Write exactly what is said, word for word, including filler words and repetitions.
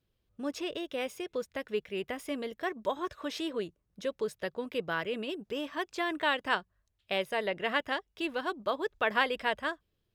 मुझे एक ऐसे पुस्तक विक्रेता से मिलकर बहुत खुशी हुई जो पुस्तकों के बारे में बेहद जानकार था। ऐसा लग रहा था कि वह बहुत पढ़ा लिखा था।